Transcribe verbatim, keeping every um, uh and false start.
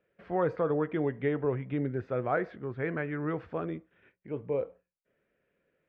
Before I started working with Gabriel, he gave me this advice. He goes, hey, man, you're real funny. He goes, but